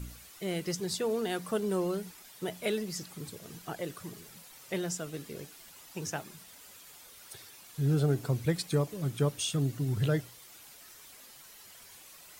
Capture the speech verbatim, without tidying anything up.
øh, destinationen er jo kun noget med alle visitkontorerne og alle kommunerne. Ellers så vil det jo ikke hænge sammen. Det lyder som et komplekst job, og et job, som du heller ikke